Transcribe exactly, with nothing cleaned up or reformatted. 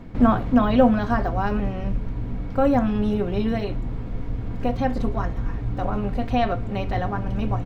น้อยน้อยลงแล้วค่ะแต่ว่ามันก็ยังมีอยู่เรื่อยๆก็แทบจะทุกวันนะคะแต่ว่ามันแค่แค่แบบในแต่ละวันมันไม่บ่อย